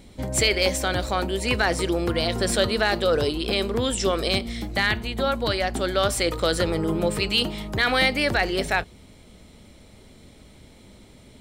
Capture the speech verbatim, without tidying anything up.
سید احسان خاندوزی وزیر امور اقتصادی و دارایی امروز جمعه در دیدار با آیت الله سید کاظم نورمفیدی نماینده ولی فقیه